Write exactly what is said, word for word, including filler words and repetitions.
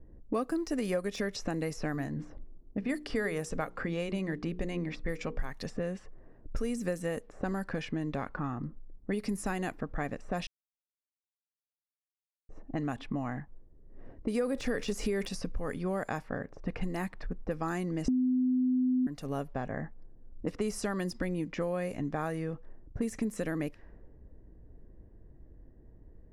Welcome to the Yoga Church Sunday Sermons. If you're curious about creating or deepening your spiritual practices, please visit summer cushman dot com, where you can sign up for private sessions and much more. The Yoga Church is here to support your efforts to connect with divine mystery and to love better. If these sermons bring you joy and value, please consider making